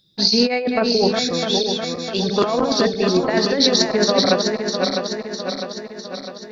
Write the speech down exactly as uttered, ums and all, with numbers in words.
Energia i recursos: inclou les activitats de gestió dels residus.